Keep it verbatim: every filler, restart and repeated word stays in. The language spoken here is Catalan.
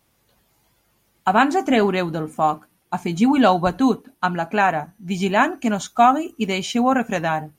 Abans de treure-ho del foc, afegiu-hi l'ou batut amb la clara, vigilant que no es cogui i deixeu-ho refredar.